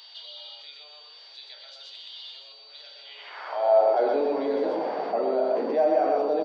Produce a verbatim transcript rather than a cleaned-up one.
আয়োজন কৰি আছে আৰু এতিয়া আমি আনুষ্ঠানিক